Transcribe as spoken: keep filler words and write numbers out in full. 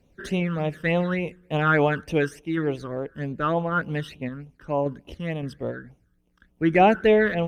thirteen, my family and I went to a ski resort in Belmont, Michigan called Cannonsburg. We got there and